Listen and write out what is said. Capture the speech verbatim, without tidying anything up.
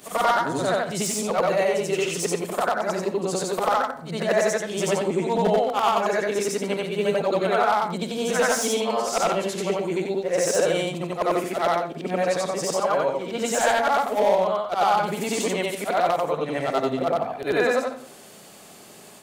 fraco, de cinco a dez dias de crescimento fraco, mas a introdução fraca, de dez a quinze vai um currículo bom, mas aquele crescimento pequeno vai melhorar, de quinze a cima, nós sabemos que vai um currículo excelente, não qualificado, que merece uma atenção maior. E de certa forma, dificilmente ficará a favor do mercado de trabalho. Beleza?